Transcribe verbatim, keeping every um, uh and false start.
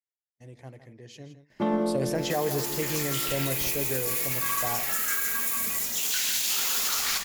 any kind of condition. So essentially I was just taking in so much sugar and so much fat.